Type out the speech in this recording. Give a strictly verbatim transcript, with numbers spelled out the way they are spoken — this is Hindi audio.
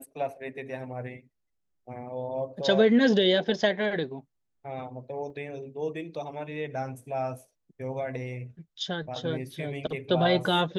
क्लास रहते थे हमारे। हाँ, और अच्छा, तो वेडनेसडे या फिर सैटरडे को? हाँ मतलब वो दिन, दो दिन तो हमारे लिए डांस क्लास, योगा डे, अच्छा बाद अच्छा में अच्छा, स्विमिंग के तब तो भाई क्लास। काफी